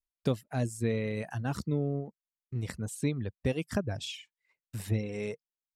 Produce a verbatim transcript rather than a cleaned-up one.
טוב, אז uh, אנחנו נכנסים לפרק חדש,